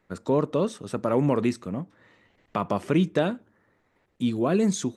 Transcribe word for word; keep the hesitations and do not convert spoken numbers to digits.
pues cortos, o sea, para un mordisco, ¿no? Papa frita, igual en su